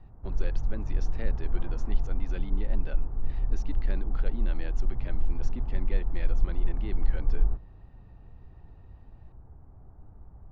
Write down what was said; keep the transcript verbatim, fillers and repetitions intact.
Und selbst wenn sie es täte, würde das nichts an dieser Linie ändern. Es gibt keine Ukrainer mehr zu bekämpfen, es gibt kein Geld mehr, das man ihnen geben könnte.